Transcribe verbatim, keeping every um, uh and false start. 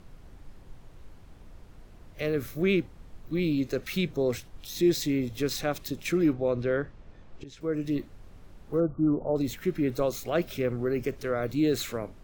And if we, we the people, seriously just have to truly wonder, just where did it, where do all these creepy adults like him really get their ideas from?